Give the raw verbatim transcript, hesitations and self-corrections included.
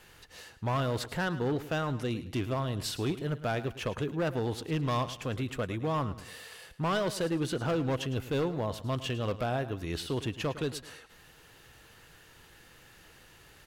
Miles Campbell found the Divine Sweet in a bag of chocolate Revels in March twenty twenty-one. Miles said he was at home watching a film whilst munching on a bag of the assorted chocolates